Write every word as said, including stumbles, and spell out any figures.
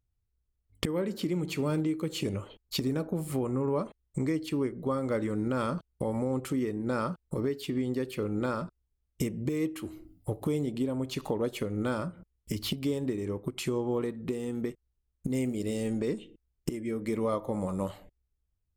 Tewali kiri mu kiwandiiko kino kirina kuvvuunulwa ng'ekiwa eggwanga lyonna, omuntu yenna oba ekibinja kyonna ebbeetu okwenyigira mu kikolwa kyonna ekigenderera okutyoboola eddembe n'emirembe ebyogerwako muno.